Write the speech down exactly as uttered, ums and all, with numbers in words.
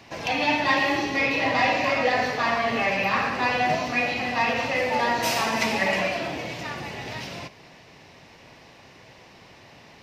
And then clients merchandise your lunch panel area. Clients merchandise your lunch panel area.